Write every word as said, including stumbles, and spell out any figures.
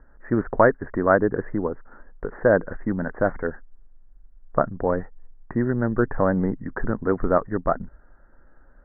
She was quite as delighted as he was, but said a few minutes after, "Button Boy, do you remember telling me you couldn't live without your button?"